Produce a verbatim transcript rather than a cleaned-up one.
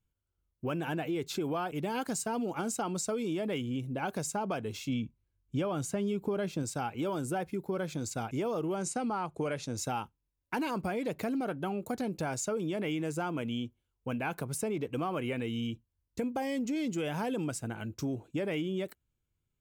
Wannan ana iya cewa idan aka samu an samu sauyin yanayi da aka saba da shi, yawan sanyi ko rashinsa, yawan zafi ko rashinsa, yawan ruwan sama ko rashinsa. Ana amfani da kalmar don kwatanta sauyin yanayi na zamani wanda aka fi sani da ɗumamar yanayi. Tun bayan juyin juya halin masana'antu, yanayin ya